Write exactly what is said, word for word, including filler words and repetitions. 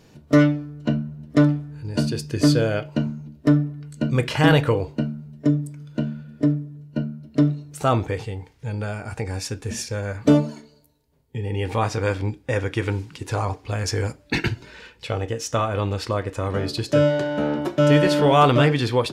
And it's just this uh, mechanical thumb picking. And uh, I think I said this uh, in any advice I've ever, ever given guitar players who are trying to get started on the slide guitar, really, is just to do this for a while and maybe just watch